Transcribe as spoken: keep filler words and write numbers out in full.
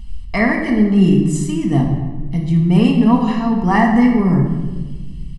Eric and Enid see them, and you may know how glad they were.